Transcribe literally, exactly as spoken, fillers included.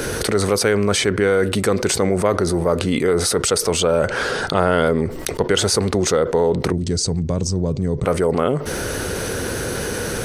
które zwracają na siebie gigantyczną uwagę z uwagi przez to, że um, po pierwsze są duże, po drugie są bardzo ładnie oprawione.